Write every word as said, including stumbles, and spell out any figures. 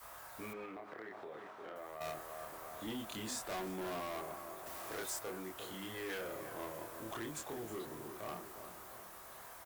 Наприклад, є якісь там представники українського вибору, так?